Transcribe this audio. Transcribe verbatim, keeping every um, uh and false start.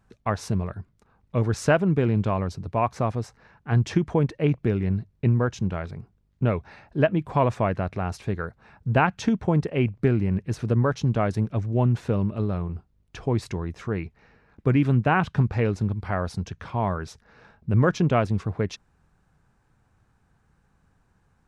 are similar. Over seven billion dollars at the box office and two point eight billion dollars in merchandising. No, let me qualify that last figure. That two point eight billion dollars is for the merchandising of one film alone, Toy Story three. But even that compales in comparison to Cars, the merchandising for which